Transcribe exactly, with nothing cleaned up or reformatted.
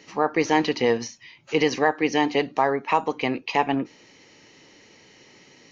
of Representatives, it is represented by Republican Kevin